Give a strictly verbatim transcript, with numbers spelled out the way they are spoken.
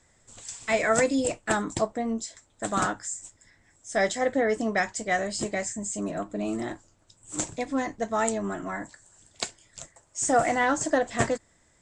I already um, opened the box, so I try to put everything back together so you guys can see me opening it. It went, the volume wouldn't work. So, and I also got a package.